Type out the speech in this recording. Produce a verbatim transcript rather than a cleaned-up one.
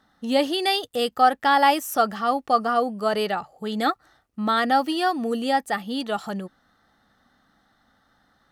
यही नै एकअर्कालाई सघाउपघाउ गरेर होइन, मानवीय मूल्य चाहिँ रहनु